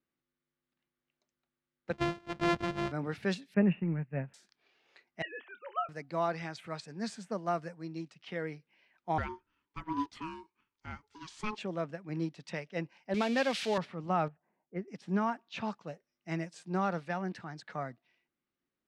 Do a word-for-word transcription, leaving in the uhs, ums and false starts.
But when we're fi- finishing with this, and this is the love that God has for us, and this is the love that we need to carry on. Uh, the essential love that we need to take. And and my metaphor for love, it, it's not chocolate and it's not a Valentine's card.